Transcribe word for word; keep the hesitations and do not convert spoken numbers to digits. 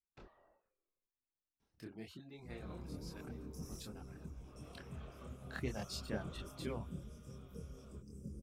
들으며 힐링해야 없었어요. 전화가요. 그게 낫지지 않으셨죠?